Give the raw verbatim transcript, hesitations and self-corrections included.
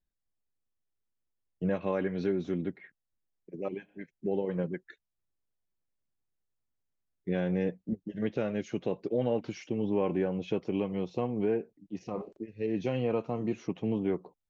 Yine halimize üzüldük. Rezalet bir futbol oynadık. Yani yirmi tane şut attı. on altı şutumuz vardı yanlış hatırlamıyorsam ve isabetli heyecan yaratan bir şutumuz yok.